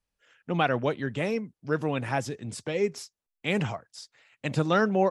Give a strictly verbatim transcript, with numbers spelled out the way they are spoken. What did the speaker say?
No matter what your game, Riverwind has it in spades and hearts. And to learn more